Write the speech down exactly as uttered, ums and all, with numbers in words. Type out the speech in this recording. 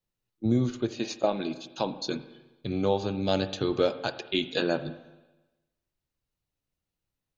He moved with his family to Thompson in northern Manitoba at age eleven.